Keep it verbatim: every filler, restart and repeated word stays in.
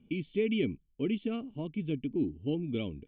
ఈ stadium Odisha hockey జట్టుకు home ground.